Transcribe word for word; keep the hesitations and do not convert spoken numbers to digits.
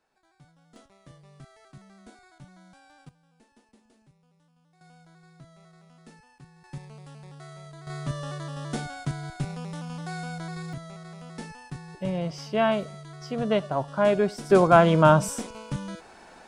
えー、試合、チームデータを変える必要があります。